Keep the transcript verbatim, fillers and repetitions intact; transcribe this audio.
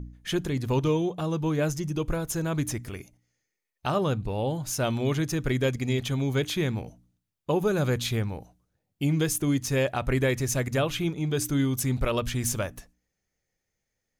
šetriť vodou alebo jazdiť do práce na bicykli. Alebo sa môžete pridať k niečomu väčšiemu. Oveľa väčšiemu. Investujte a pridajte sa k ďalším investujúcim pre lepší svet.